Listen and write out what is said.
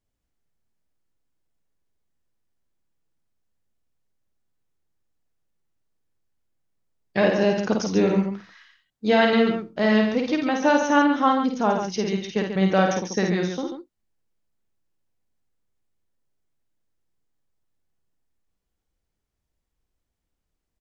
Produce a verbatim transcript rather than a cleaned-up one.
Evet, evet, katılıyorum. Yani e, peki mesela sen hangi tarz içeriği tüketmeyi daha çok seviyorsun?